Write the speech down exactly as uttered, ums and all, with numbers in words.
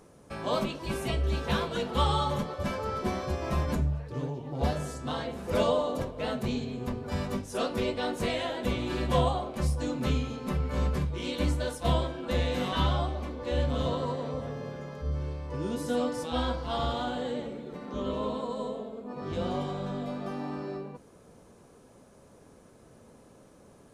Ob ich dies endlich einmal kann. Drum hast meine Frage an dich. Sag mir ganz ehrlich, magst du mich? Ich lies das von den Augen an. Du sagst mir halt noch ja.